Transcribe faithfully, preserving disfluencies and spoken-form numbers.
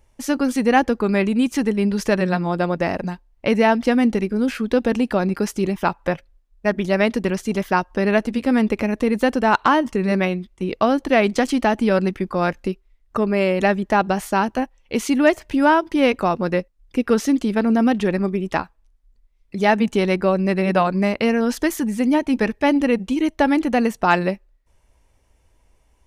Esso è considerato come l'inizio dell'industria della moda moderna ed è ampiamente riconosciuto per l'iconico stile flapper. L'abbigliamento dello stile flapper era tipicamente caratterizzato da altri elementi, oltre ai già citati orli più corti, come la vita abbassata e silhouette più ampie e comode, che consentivano una maggiore mobilità. Gli abiti e le gonne delle donne erano spesso disegnati per pendere direttamente dalle spalle.